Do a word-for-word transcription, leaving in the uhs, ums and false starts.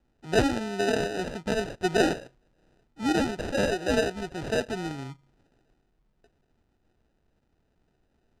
then uh, the, the, even uh, this is happening